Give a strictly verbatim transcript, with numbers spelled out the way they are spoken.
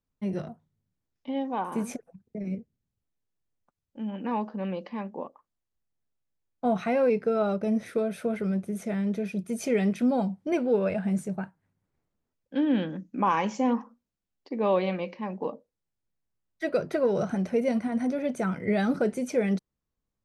那个机，Eva，器人。对。嗯，那我可能没看过。哦，还有一个跟说说什么机器人，就是《机器人之梦》那部我也很喜欢。嗯，马一下，这个我也没看过。这个这个我很推荐看，它就是讲人和机器人。